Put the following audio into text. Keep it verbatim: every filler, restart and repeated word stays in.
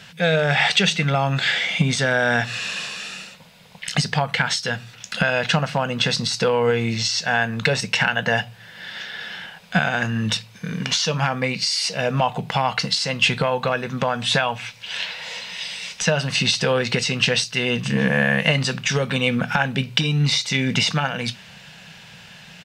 Uh, Justin Long, he's a he's a podcaster, uh, trying to find interesting stories, and goes to Canada, and somehow meets uh, Michael Parks, an eccentric old guy living by himself. Tells him a few stories, gets interested, uh, ends up drugging him, and begins to dismantle his